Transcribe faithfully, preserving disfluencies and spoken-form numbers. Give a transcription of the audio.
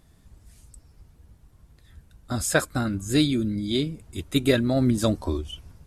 Un certain Zheyun Ye est également mis en cause.